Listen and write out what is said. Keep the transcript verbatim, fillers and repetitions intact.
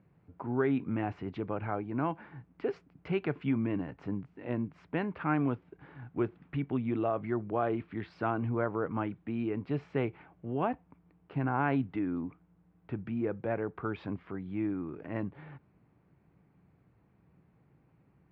great message about how, you know, just take a few minutes and and spend time with with people you love, your wife, your son, whoever it might be, and just say, what can I do to be a better person for you? And